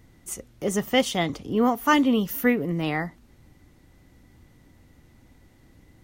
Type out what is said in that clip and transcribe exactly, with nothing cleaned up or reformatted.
is efficient, you won't find any fruit in there.